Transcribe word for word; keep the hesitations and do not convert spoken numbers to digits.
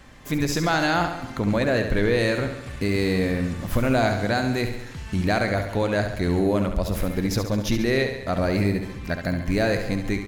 Fin de semana, como era de prever, eh, fueron las grandes y largas colas que hubo en los pasos fronterizos con Chile a raíz de la cantidad de gente